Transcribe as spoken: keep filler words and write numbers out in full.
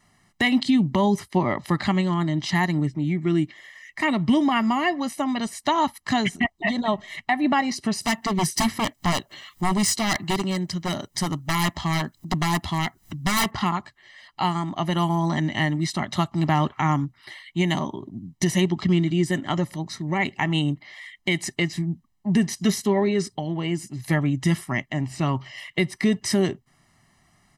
Thank you both for, for coming on and chatting with me. You really kind of blew my mind with some of the stuff because, you know, everybody's perspective is different. But when we start getting into the to the B I P O C, the B I P O C, B I P O C um, of it all, and, and we start talking about, um, you know, disabled communities and other folks who write, I mean, it's it's the, the story is always very different. And so it's good to